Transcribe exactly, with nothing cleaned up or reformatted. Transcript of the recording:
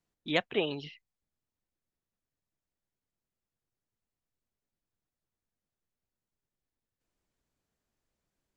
e aprende.